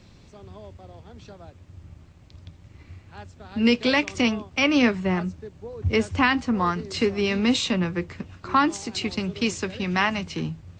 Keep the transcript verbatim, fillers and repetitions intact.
Neglecting any of them is tantamount to the omission of a constituting piece of humanity.